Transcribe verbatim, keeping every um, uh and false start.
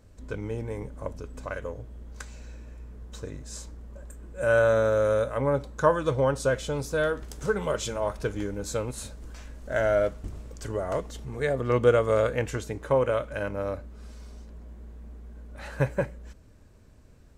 the meaning of the title, please. Uh, I'm going to cover the horn sections. They're pretty much in octave unisons uh, throughout. We have a little bit of an interesting coda and a